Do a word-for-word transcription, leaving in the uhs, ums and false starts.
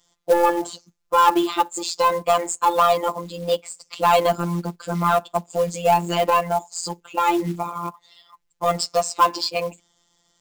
Und Barbie hat sich dann ganz alleine um die nächstkleineren gekümmert, obwohl sie ja selber noch so klein war. Und das fand ich irgendwie